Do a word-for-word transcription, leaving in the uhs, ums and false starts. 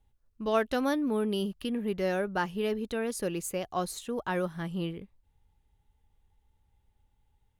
বৰ্তমান মোৰ নিঃকিন হৃদয়ৰ বাহিৰে ভিতৰে চলিছে অশ্ৰু আৰু হাঁহিৰ